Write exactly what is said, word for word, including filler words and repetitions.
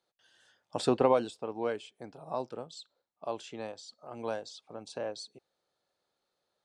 El seu treball es tradueix, entre d'altres, al xinès, anglès, francès i italià.